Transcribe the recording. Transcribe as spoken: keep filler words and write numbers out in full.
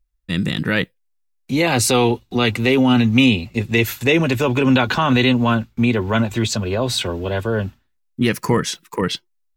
fan band, right? Yeah, so like they wanted me. If they, if they went to philip goodwin dot com, they didn't want me to run it through somebody else or whatever. And yeah, of course, of course.